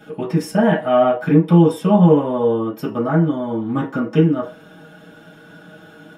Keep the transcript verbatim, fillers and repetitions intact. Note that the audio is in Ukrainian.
От і все. А крім того всього, це банально меркантильна